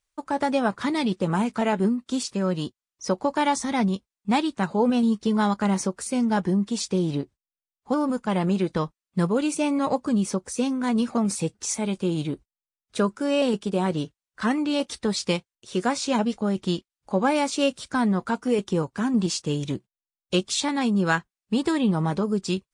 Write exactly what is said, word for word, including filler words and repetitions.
岡田ではかなり手前から分岐しており、そこからさらに成田方面行き側から側線が分岐している。ホームから見ると、上り線の奥に側線がにほん設置されている。直営駅であり、管理駅として東我孫子駅、小林駅間の各駅を管理している。駅舎内には緑の窓口、